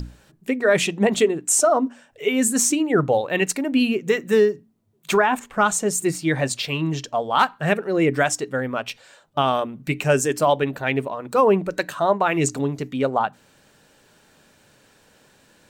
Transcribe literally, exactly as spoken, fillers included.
Figure I should mention it some is the Senior Bowl. And it's going to be the, the draft process this year has changed a lot. I haven't really addressed it very much um, because it's all been kind of ongoing, but the combine is going to be a lot.